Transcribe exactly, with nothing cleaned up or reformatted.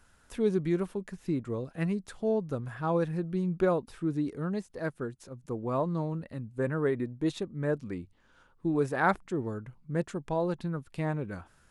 through the beautiful cathedral, and he told them how it had been built through the earnest efforts of the well-known and venerated Bishop Medley, who was afterward Metropolitan of Canada.